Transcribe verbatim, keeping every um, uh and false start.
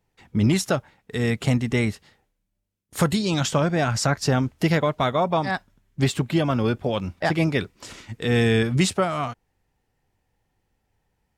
ministerkandidat, øh, fordi Inger Støjberg har sagt til ham, det kan jeg godt bakke op om, ja. hvis du giver mig noget i porten. Ja. Til gengæld. Øh, vi spørger